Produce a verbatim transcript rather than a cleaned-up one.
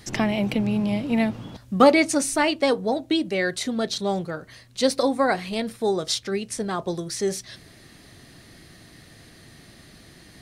It's kind of inconvenient, you know. But it's a sight that won't be there too much longer. Just over a handful of streets in Opelousas,